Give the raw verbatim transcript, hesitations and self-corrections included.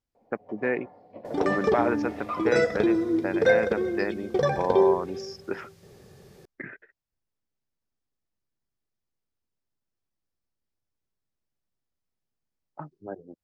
ستة ابتدائي، ومن بعد ستة ابتدائي ابتديت بني آدم تاني خالص.